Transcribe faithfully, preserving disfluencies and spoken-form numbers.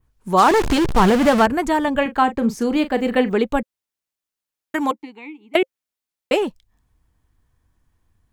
வானத்தில் பலவித வர்ணஜாலங்கள் காட்டும் சூரிய கதிர்கள் வெளிப்பட்ட மொட்டுகள் இதழ்